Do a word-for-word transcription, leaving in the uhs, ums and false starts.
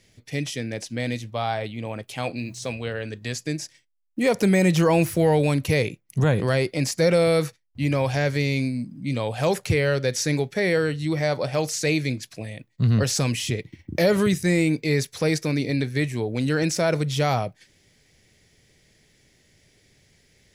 pension that's managed by, you know, an accountant somewhere in the distance. You have to manage your own four oh one k. Right. Right. Instead of, you know, having, you know, healthcare that's single payer, you have a health savings plan mm-hmm. or some shit. Everything is placed on the individual. When you're inside of a job,